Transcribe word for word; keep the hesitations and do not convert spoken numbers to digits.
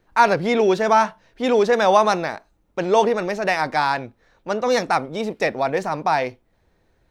อ่ะแต่พี่รู้ใช่ปะพี่รู้ใช่ไหมว่ามันอ่ะเป็นโรคที่มันไม่แสดงอาการมันต้องอย่างต่ำยี่สิบเจ็ดวันด้วยซ้ำไป